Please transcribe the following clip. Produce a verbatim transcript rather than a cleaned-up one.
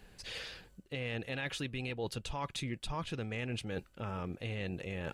and and actually being able to talk to you talk to the management um, and and